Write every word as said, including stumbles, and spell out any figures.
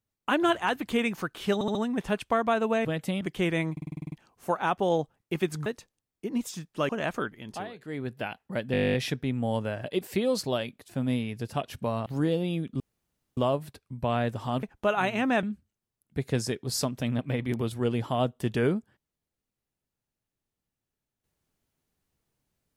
I'm not advocating for killing the touch bar, by the way. I'm advocating for Apple, if it's good, it needs to like put effort into I it. I agree with that, right? There should be more there. It feels like, for me, the touch bar really loved by the hardware. But I am at... because it was something that maybe was really hard to do.